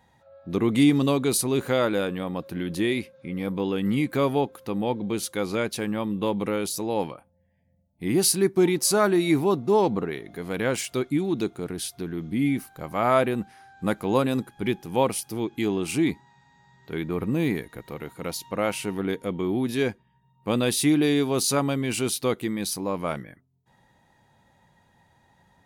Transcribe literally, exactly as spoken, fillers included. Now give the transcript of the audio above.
Другие много слыхали о нем от людей, и не было никого, кто мог бы сказать о нем доброе слово. И если порицали его добрые, говоря, что Иуда корыстолюбив, коварен, наклонен к притворству и лжи, то и дурные, которых расспрашивали об Иуде, поносили его самыми жестокими словами.